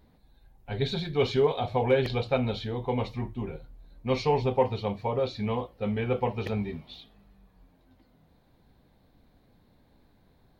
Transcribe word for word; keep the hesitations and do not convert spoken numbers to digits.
Aquesta situació afebleix l'estat-nació com a estructura, no sols de portes enfora, sinó també de portes endins.